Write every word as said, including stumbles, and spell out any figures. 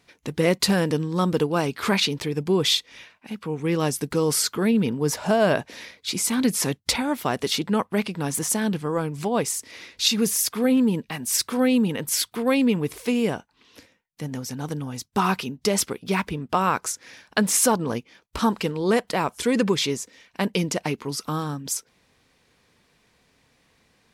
The bear turned and lumbered away, crashing through the bush. April realised the girl screaming was her. She sounded so terrified that she'd not recognised the sound of her own voice. She was screaming and screaming and screaming with fear. Then there was another noise, barking, desperate, yapping barks, and suddenly Pumpkin leapt out through the bushes and into April's arms.